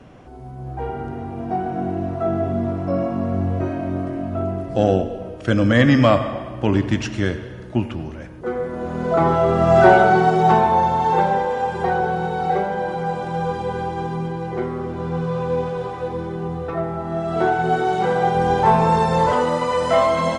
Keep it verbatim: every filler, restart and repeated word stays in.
O fenomenima političke kulture.